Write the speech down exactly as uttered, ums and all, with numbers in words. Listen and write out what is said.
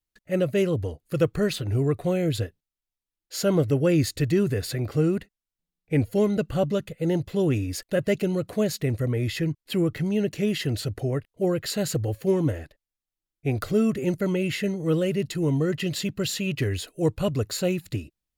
and available for the person who requires it. Some of the ways to do this include: inform the public and employees that they can request information through a communication support or accessible format. Include information related to emergency procedures or public safety.